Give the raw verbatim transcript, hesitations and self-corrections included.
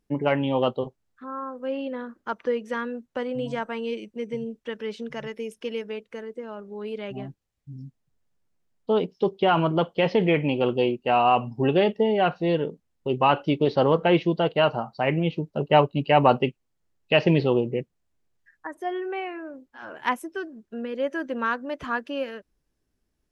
Card नहीं होगा तो। हाँ वही ना, अब तो एग्जाम पर ही नहीं हाँ, जा पाएंगे, इतने दिन प्रिपरेशन कर रहे थे, इसके लिए वेट कर रहे थे और वो ही रह गया। हाँ, हाँ। तो एक तो क्या मतलब कैसे डेट निकल गई, क्या आप भूल गए थे या फिर कोई बात थी, कोई सर्वर का इशू था, क्या था, साइड में इशू था, क्या क्या बातें, कैसे मिस हो गई डेट? असल में अ, ऐसे तो मेरे तो दिमाग में था कि